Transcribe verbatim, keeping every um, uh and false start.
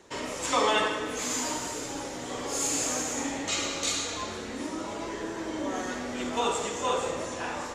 Let's go, Ryan. Keep close, keep close.